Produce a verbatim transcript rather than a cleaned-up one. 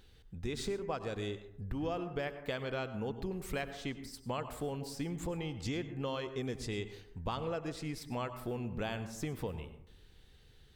দেশের বাজারে dual back ক্যামেরার নতুন ফ্ল্যাগশিপ স্মার্টফোন সিম্ফনি জেড নয় এনেছে বাংলাদেশি স্মার্টফোন ব্র্যান্ড সিম্ফনি।